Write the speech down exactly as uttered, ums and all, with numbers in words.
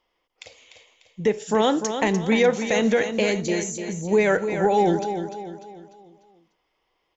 The front and rear fender edges were rolled.